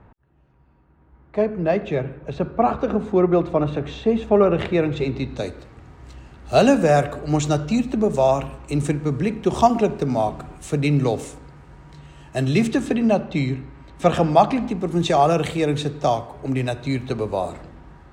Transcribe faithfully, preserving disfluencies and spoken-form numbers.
Cape Nature is 'n pragtige voorbeeld van 'n suksesvolle regeringsentiteit. Hulle werk om ons natuur te bewaar en vir die publiek toeganklik te maak, verdien lof. En liefde vir die natuur vergemaklik die provinsiale regering se taak om die natuur te bewaar.